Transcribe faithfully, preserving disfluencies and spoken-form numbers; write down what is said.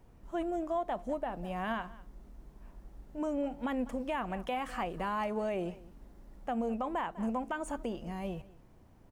เฮ้ยมึงก็แต่พูดแบบเนี้ยมึงมันทุกอย่างมันแก้ไขได้เว้ยแต่มึงต้องแบบมึงต้องตั้งสติไง